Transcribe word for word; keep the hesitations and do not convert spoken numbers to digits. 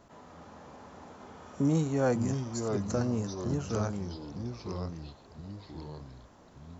miyagi скриптонит не жаль